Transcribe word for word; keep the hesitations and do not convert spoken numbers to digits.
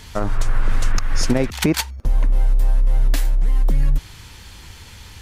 uh, snake pit.